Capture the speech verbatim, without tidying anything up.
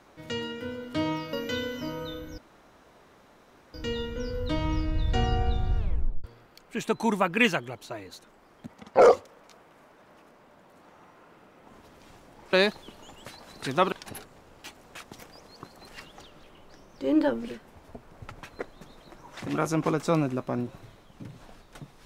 Przecież to kurwa gryzak dla psa jest. Dzień dobry. Dzień dobry. Tym razem polecony dla pani.